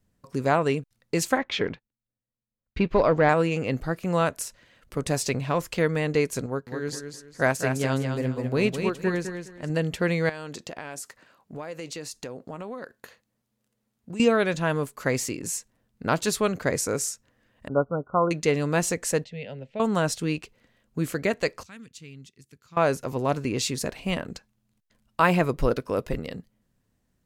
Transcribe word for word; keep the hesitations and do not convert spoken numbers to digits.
Valley is fractured. People are rallying in parking lots, protesting healthcare mandates and workers, workers harassing, harassing young, young minimum wage, wage workers, workers, and then turning around to ask why they just don't want to work. We are in a time of crises, not just one crisis. And as my colleague Daniel Messick said to me on the phone last week, we forget that climate change is the cause of a lot of the issues at hand. I have a political opinion.